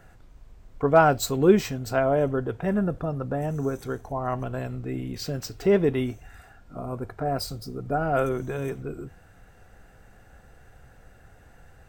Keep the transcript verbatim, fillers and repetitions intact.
provide solutions. However, depending upon the bandwidth requirement and the sensitivity, uh, the capacitance of the diode, uh, the,